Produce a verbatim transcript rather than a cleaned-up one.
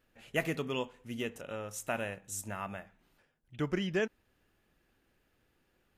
Jak je to bylo vidět uh, staré známé? Dobrý den.